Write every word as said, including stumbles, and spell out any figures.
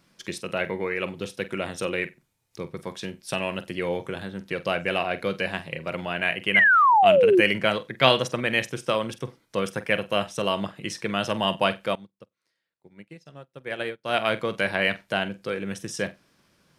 tämä koko ilmoitus, että kyllähän se oli, Toby Fox nyt sanonut, että joo, kyllähän se nyt jotain vielä aikoo tehdä, ei varmaan enää ikinä Undertalein kaltaista menestystä onnistu toista kertaa salama iskemään samaan paikkaan, mutta kumminkin sanoi, että vielä jotain aikoo tehdä, ja tämä nyt on ilmeisesti se